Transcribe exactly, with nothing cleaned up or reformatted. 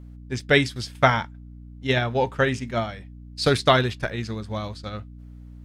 This base was fat. Yeah, what a crazy guy. So stylish to Azel as well, so...